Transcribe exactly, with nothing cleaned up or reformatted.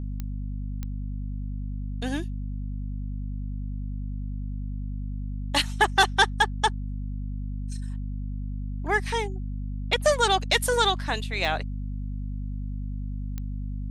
Mhm. We're kind it's a little it's a little country out